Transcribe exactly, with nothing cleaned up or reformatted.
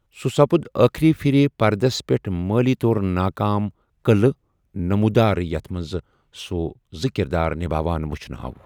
سُہ سپُد ٲخری پھِرِ پردَس پٮ۪ٹھ مٲلی طور ناکام قٕلہٕ نمودار یَتھ منٛز سُہ زٕ کِردار نِبھاوان وُچھنہٕ آو ۔